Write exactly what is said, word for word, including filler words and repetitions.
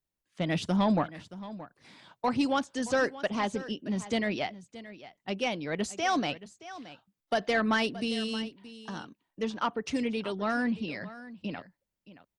finish the homework. Finish the homework. Or he wants dessert he wants but hasn't dessert, eaten, but his, hasn't dinner eaten his dinner yet. Again, you're at a stalemate. Again, you're at a stalemate. But there might but be, there might be um, there's an opportunity, to, opportunity learn to learn here. You know, you know,